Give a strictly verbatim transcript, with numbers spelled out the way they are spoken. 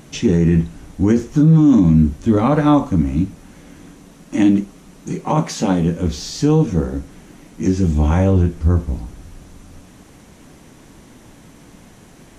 associated with the moon throughout alchemy, and the oxide of silver is a violet purple.